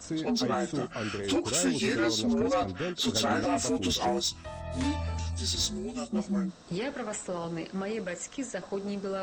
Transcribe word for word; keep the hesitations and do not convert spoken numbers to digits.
Und so weiter. Druckt für jedes Monat so zwei, drei Fotos aus. И dieses Monat nochmal. Я православный, мои батьки с Заходней Беларуси.